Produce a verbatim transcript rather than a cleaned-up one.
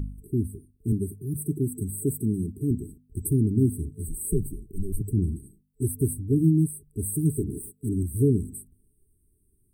Comfort, and with obstacles consistently impending, determination is essential in overcoming them. It's this willingness, decisiveness, and resilience